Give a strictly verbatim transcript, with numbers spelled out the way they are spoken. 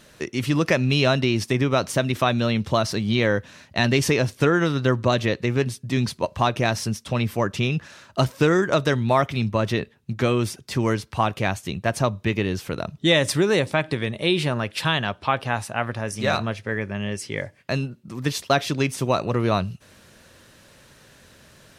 If you look at MeUndies, they do about seventy-five million plus a year, and they say a third of their budget, they've been doing podcasts since twenty fourteen, a third of their marketing budget goes towards podcasting. That's how big it is for them. Yeah, it's really effective. In Asia and like China, podcast advertising yeah. is much bigger than it is here. And this actually leads to what? What are we on?